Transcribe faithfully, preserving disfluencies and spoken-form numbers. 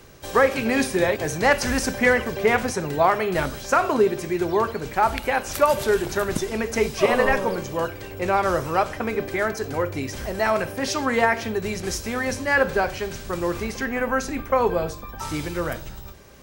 Breaking news today, as nets are disappearing from campus in alarming numbers. Some believe it to be the work of a copycat sculptor determined to imitate Janet oh. Eckelman's work in honor of her upcoming appearance at Northeastern. And now an official reaction to these mysterious net abductions from Northeastern University Provost Stephen Director.